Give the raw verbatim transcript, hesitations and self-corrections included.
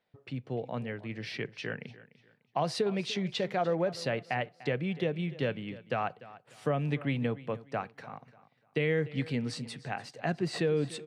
people on their leadership journey. Also, make sure you check out our website at w w w dot from the green notebook dot com. There, you can listen to past episodes,